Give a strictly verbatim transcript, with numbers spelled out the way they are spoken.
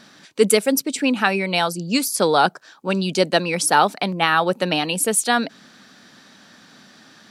The difference between how your nails used to look when you did them yourself and now with the Mani system